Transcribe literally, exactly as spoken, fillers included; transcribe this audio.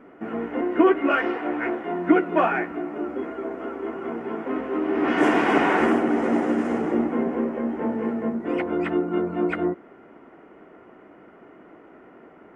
Good luck and goodbye.